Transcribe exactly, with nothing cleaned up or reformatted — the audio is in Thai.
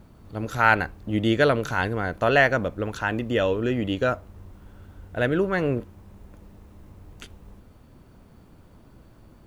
รำคาญอ่ะอยู่ดีก็รำคาญขึ้นมาตอนแรกก็แบบรำคาญนิดเดียวแล้วอยู่ดีก็อะไรไม่รู้แม่ง